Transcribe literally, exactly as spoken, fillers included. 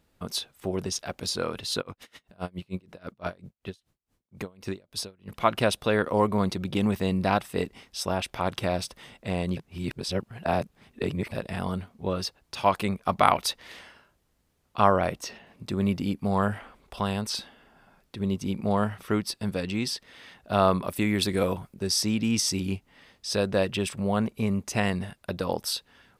notes for this episode. So um, you can get that by just going to the episode in your podcast player or going to beginwithin.fit slash podcast. And you, he was at that Alan was talking about. All right. Do we need to eat more plants? Do we need to eat more fruits and veggies? Um, a few years ago, the C D C said that just one in ten adults